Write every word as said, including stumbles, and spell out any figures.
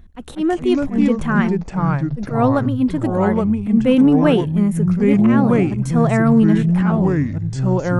I came I at the appointed time. time. The girl time. let me into the, the garden and bade me wait in a secluded alley until Arowena should come.